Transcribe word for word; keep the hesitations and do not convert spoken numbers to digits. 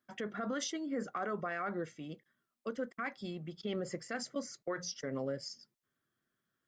After publishing his autobiography, Ototake became a successful sports journalist.